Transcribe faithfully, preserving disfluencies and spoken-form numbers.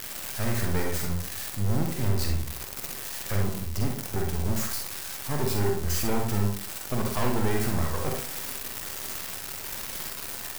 eigen leven niet inzien. En diep bedroefd hadden ze besloten om het oude leven maar op